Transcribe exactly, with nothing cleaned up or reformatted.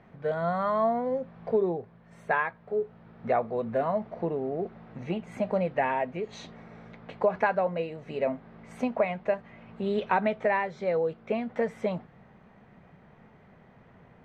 algodão cru, saco de algodão cru, vinte e cinco unidades, que cortado ao meio viram cinquenta, e a metragem é oitenta centímetros.